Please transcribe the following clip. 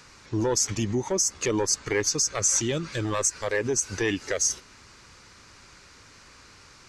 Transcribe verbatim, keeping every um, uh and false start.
Los dibujos que los presos hacían en las paredes del castillo.